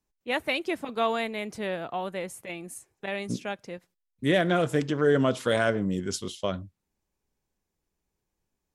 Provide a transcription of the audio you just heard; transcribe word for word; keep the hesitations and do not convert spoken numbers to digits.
Yeah, thank you for going into all these things. Very instructive. Yeah, no, thank you very much for having me. This was fun.